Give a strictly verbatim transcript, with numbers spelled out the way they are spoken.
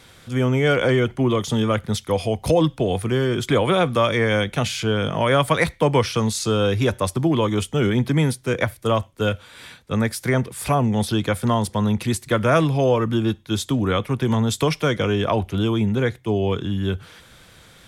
Veoneer är ju ett bolag som vi verkligen ska ha koll på, för det skulle jag vilja hävda är kanske ja, i alla fall ett av börsens hetaste bolag just nu. Inte minst efter att den extremt framgångsrika finansmannen Christer Gardell har blivit stor. Jag tror att han är störst ägare i Autoliv och indirekt då i